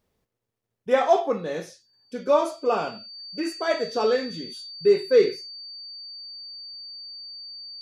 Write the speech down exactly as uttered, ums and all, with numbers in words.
Their openness to God's plan, despite the challenges they face.